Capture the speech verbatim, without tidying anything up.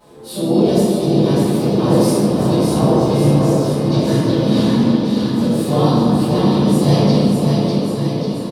So dass die erste Außen verkauft ist, der andere Hand, von vorn, vorn, Seite, Seite, Seite.